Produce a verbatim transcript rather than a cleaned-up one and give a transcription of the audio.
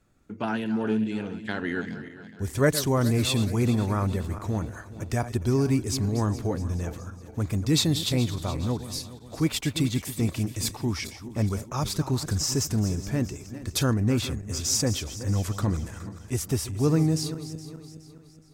buying more to Indiana than Kyrie Irving. With threats to our nation waiting around every corner, adaptability is more important than ever. When conditions change without notice, quick strategic thinking is crucial. And with obstacles consistently impending, determination is essential in overcoming them. It's this willingness